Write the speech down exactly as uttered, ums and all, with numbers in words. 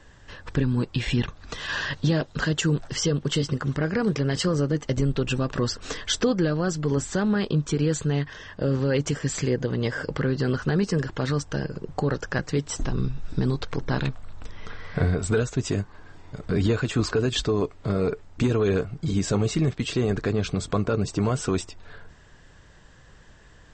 в прямой эфир. Я хочу всем участникам программы для начала задать один и тот же вопрос. Что для вас было самое интересное в этих исследованиях, проведенных на митингах? Пожалуйста, коротко ответьте, там, минуту-полторы. Здравствуйте. Я хочу сказать, что первое и самое сильное впечатление – это, конечно, спонтанность и массовость.